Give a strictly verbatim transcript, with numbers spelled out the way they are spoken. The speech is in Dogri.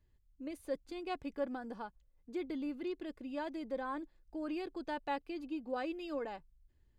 में सच्चें गै फिकरमंद हा जे डलीवरी प्रक्रिया दे दुरान कोरियर कुतै पैकेज गी गोआई निं ओड़ै।